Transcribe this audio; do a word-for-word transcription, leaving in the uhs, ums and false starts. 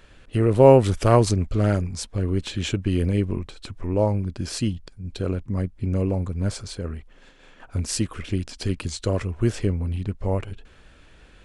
He revolved a thousand plans by which he should be enabled to prolong the deceit until it might be no longer necessary, and secretly to take his daughter with him when he departed.